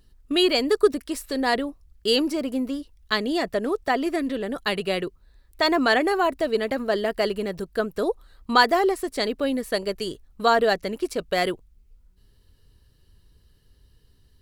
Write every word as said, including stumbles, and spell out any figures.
మీరెందుకు దుఃఖిస్తున్నారు, ఏం జరిగింది, అని అతను తల్లిదండ్రులను అడిగాడు, తన మరణవార్త వినటంవల్ల కలిగిన దుఃఖంతో మదాలస చనిపోయిన సంగతి వారు అతనికి చెప్పారు.